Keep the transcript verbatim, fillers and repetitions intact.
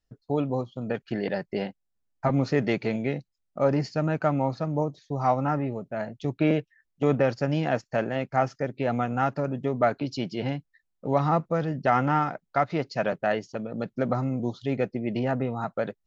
फूल बहुत सुंदर खिले रहते हैं, हम उसे देखेंगे। और इस समय का मौसम बहुत सुहावना भी होता है, क्योंकि जो दर्शनीय स्थल हैं, खास करके अमरनाथ और जो बाकी चीजें हैं, वहां पर जाना काफी अच्छा रहता है इस समय। मतलब हम दूसरी गतिविधियां भी वहां पर